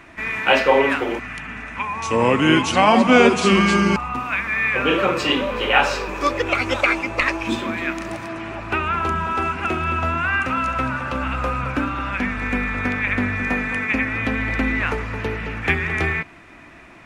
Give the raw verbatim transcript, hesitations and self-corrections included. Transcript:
Hej Skovlund Skole. Så er det trampetid. Og velkommen til jeres studie.